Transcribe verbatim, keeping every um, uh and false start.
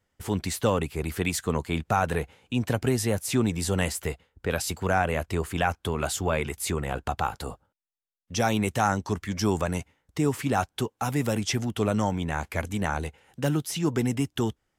Fonti storiche riferiscono che il padre intraprese azioni disoneste per assicurare a Teofilatto la sua elezione al papato. Già in età ancor più giovane, Teofilatto aveva ricevuto la nomina a cardinale dallo zio Benedetto